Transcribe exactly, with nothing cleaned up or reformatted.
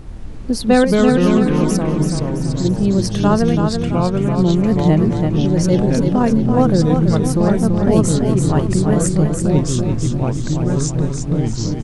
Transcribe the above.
This very, very evening, when he was traveling among the ten, he was able to find water in whatsoever place he might be resting.